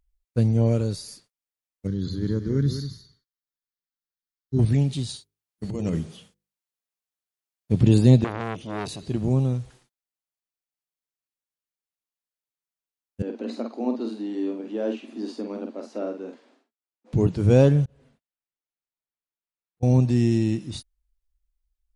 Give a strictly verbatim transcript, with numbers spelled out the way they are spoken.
Senhoras, senhores vereadores, ouvintes, boa noite. O presidente dessa tribuna é prestar contas de uma viagem que fiz a semana passada a Porto Velho, onde